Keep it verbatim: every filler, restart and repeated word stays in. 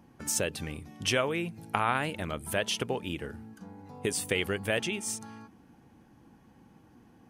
said to me, "Joey, I am a vegetable eater." His favorite veggies?